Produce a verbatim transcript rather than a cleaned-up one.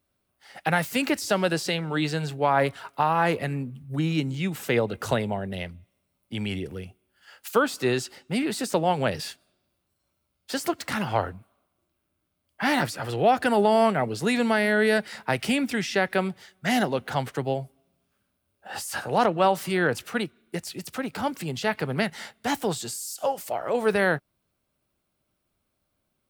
And I think it's some of the same reasons why I and we and you fail to claim our name immediately. First is, maybe it was just a long ways. It just looked kind of hard. Right? I was, I was walking along, I was leaving my area, I came through Shechem. Man, it looked comfortable. There's a lot of wealth here. It's pretty, it's, it's pretty comfy in Shechem. And man, Bethel's just so far over there.